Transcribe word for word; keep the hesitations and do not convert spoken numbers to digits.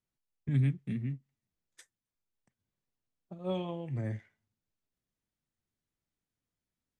Mhm, mhm. Oh, man.